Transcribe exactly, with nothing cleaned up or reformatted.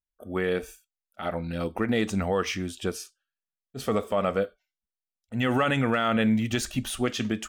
with, I don't know, grenades and horseshoes, just, just for the fun of it. And you're running around and you just keep switching between